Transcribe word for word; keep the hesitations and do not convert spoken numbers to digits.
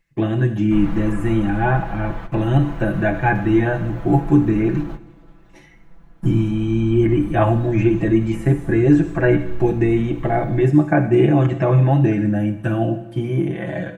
plano de desenhar a planta da cadeia no corpo dele e ele arruma um jeito ali de ser preso para poder ir para a mesma cadeia onde está o irmão dele, né? Então, que é